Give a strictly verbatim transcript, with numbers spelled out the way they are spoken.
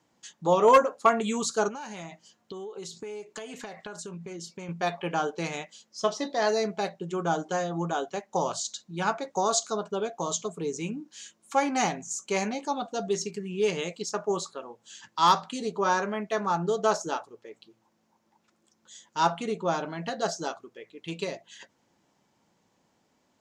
Borrowed fund use करना है तो इस पे कई फैक्टर्स इस पे इम्पैक्ट डालते हैं। सबसे पहला इम्पैक्ट जो डालता है वो डालता है कॉस्ट। यहाँ पे कॉस्ट का मतलब है कॉस्ट ऑफ रेजिंग फाइनेंस। कहने का मतलब बेसिकली ये है कि सपोज करो आपकी रिक्वायरमेंट है मान लो दस लाख रुपए की, आपकी रिक्वायरमेंट है दस लाख रुपए की, ठीक है।